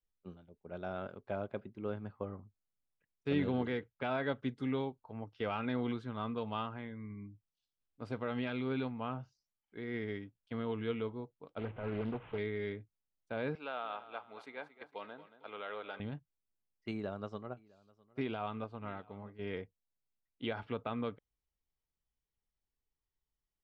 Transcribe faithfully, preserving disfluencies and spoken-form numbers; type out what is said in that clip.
Una locura, la, cada capítulo es mejor con Sí, como el... que cada capítulo como que van evolucionando más en, no sé, para mí algo de lo más eh, que me volvió loco al estar viendo fue, ¿sabes? La- las músicas que ponen a lo largo del anime. Sí, la banda sonora. Sí, la banda sonora como que iba explotando